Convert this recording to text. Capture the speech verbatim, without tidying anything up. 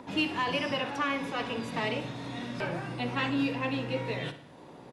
Keep a little bit of time so I can study. And how do you how do you get there?